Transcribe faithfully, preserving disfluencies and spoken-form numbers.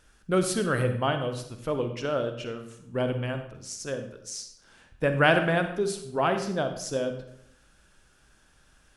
No sooner had Minos, the fellow judge of Rhadamanthus, said this, than Rhadamanthus, rising up, said,